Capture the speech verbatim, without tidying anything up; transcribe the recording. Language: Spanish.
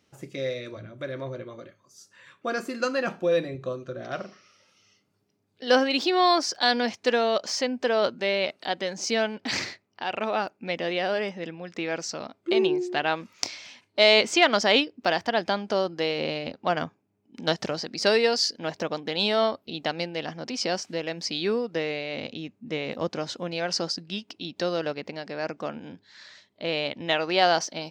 Así que, bueno, veremos, veremos, veremos. Bueno, Sil, ¿dónde nos pueden encontrar? Los dirigimos a nuestro centro de atención, arroba merodeadores del multiverso en Instagram. Eh, síganos ahí para estar al tanto de, bueno, nuestros episodios, nuestro contenido y también de las noticias del M C U de, y de otros universos geek y todo lo que tenga que ver con eh, nerdeadas en